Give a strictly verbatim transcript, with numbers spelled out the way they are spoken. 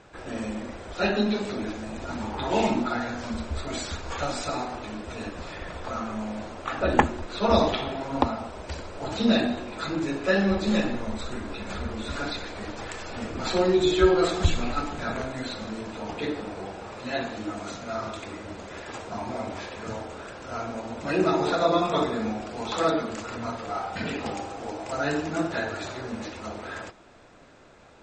えー、最近ちょっとですね、あのドローンの開発に少し携わっていて、あのやっぱり空を飛ぶものが落ちない、絶対に落ちないものを作るっていうのは難しくて、えーまあ、そういう事情が少し分かってあのニュースを見ると結構こうリアリティが増すなというふうに、まあ、思うんですけど、あの、まあ、今大阪万博でもこう空飛ぶ車とか結構こう話題になったりはしてるんですけど、